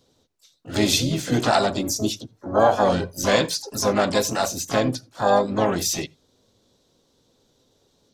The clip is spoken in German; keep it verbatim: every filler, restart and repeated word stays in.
Regie führte allerdings nicht Warhol selbst, sondern dessen Assistent Paul Morrissey.